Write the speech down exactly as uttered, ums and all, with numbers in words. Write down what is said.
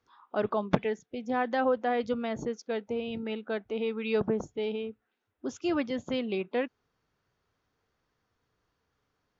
और कंप्यूटर्स पे ज़्यादा होता है जो मैसेज करते हैं, ईमेल करते हैं, वीडियो भेजते हैं, उसकी वजह से लेटर